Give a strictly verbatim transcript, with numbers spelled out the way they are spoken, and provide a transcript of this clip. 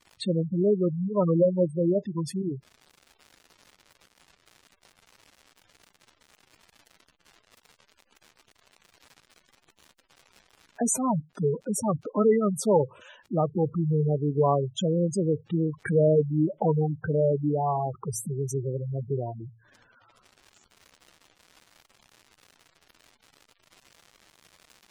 Cioè, mentre lei dormiva non le hanno svegliati così. Esatto, esatto. Ora io non so la tua opinione al riguardo, cioè io non so se tu credi o non credi a queste cose soprannaturali.